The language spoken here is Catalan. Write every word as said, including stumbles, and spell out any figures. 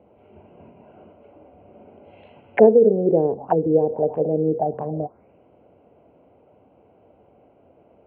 Que dormira el diable aquella nit al palmar.